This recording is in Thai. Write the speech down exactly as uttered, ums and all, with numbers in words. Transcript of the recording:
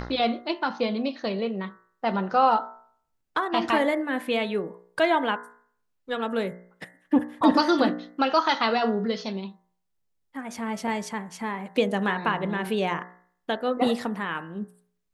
เฟียนี่เอ้ยมาเฟียนี่ไม่เคยเล่นนะแต่มันก็อ้าวคล้ายน้องเคยเล่นมาเฟียอยู่ก็ยอมรับยอมรับเลย ๆอ๋อก็คือเหมือนมันก็คล้ายๆแวร์วูฟเลยใช่ไหมใช่ใช่ใช่ใช่ใช่เปลี่ยนจากหมาอ่ป่าเป็นมาาเฟียแล้วก็มีแล้วคำถาม